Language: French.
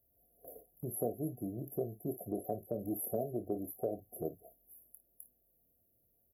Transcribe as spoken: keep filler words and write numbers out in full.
Il s'agit du huitième titre de champion d'Islande de l'histoire du club.